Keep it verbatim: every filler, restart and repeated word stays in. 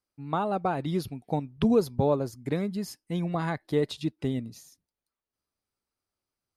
Malabarismo com duas bolas grandes em uma raquete de tênis.